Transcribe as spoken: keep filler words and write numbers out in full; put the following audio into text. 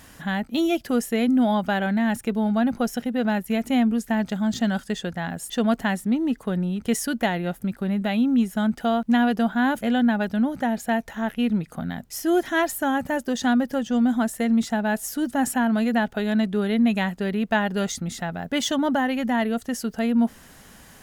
این یک توسعه نوآورانه است که به عنوان پاسخی به وضعیت امروز در جهان شناخته شده است. شما تضمین می‌کنید که سود دریافت می‌کنید و این میزان تا نود و هفت الی نود و نه درصد تغییر می‌کند. سود هر ساعت از دوشنبه تا جمعه حاصل می‌شود. سود و سرمایه در پایان دوره نگهداری برداشت می‌شود. به شما برای دریافت سودهای مف...